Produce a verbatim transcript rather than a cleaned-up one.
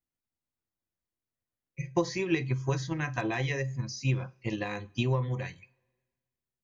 Es posible que fuese una atalaya defensiva en la antigua muralla.